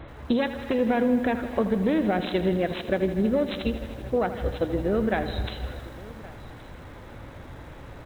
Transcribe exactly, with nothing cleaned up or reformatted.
Jak w tych warunkach odbywa się wymiar sprawiedliwości, łatwo sobie wyobrazić.